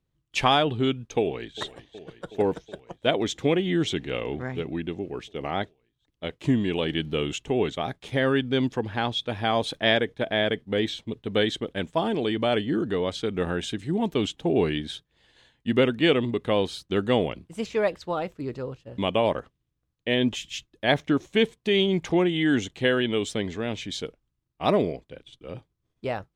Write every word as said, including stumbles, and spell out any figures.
childhood toys. For that was twenty years ago right. that we divorced, and I accumulated those toys. I carried them from house to house, attic to attic, basement to basement, and finally, about a year ago, I said to her, if you want those toys, you better get them because they're going. Is this your ex-wife or your daughter? My daughter. And she, after fifteen, twenty years of carrying those things around, she said, I don't want that stuff. Yeah.